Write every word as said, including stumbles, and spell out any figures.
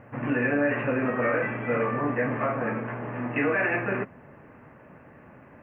Le deben haber hecho otra vez, pero no, ya no pasa. Quiero ganar esto.